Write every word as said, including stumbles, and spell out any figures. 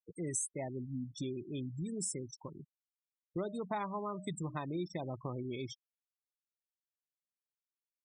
اس دبلیو جی ای دی رو سرچ کنید. رادیو پیغام هم که تو همه شبکه‌های